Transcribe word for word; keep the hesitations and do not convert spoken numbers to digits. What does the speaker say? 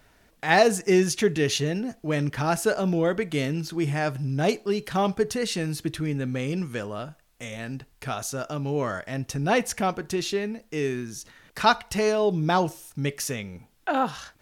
As is tradition, when Casa Amor begins, we have nightly competitions between the main villa and Casa Amor. And tonight's competition is cocktail mouth mixing. Ugh.